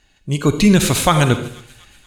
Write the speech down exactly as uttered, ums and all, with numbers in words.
Nicotinevervangende